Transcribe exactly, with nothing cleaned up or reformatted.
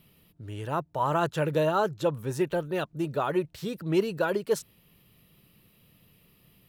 मेरा पारा चढ़ गया जब विज़िटर ने अपनी गाड़ी ठीक मेरी गाड़ी के